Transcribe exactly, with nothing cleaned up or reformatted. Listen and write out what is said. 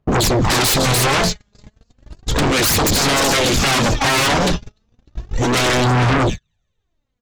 for some personalized. It's going to be six dollars and eighty-five cents a pound. And then